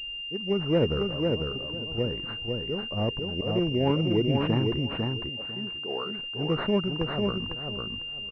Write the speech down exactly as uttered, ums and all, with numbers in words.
It was rather, rather a place, place, built up in a worn wooden shanty, shanty, stores, and a sort of tavern, tavern.